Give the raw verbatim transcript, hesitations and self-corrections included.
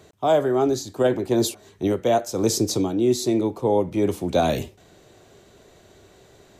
Hi everyone, this is Greg McInnes and you're about to listen to my new single called Beautiful Day.